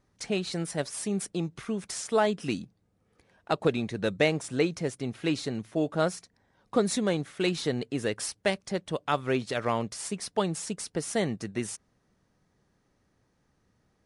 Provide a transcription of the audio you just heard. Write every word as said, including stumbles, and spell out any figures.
Expectations have since improved slightly. According to the bank's latest inflation forecast, consumer inflation is expected to average around six point six percent this